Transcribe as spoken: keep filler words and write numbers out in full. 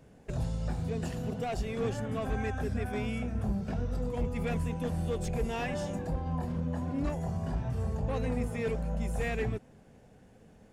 Tivemos reportagem hoje novamente na T V I, como tivemos em todos os outros canais. Não, podem dizer o que quiserem, mas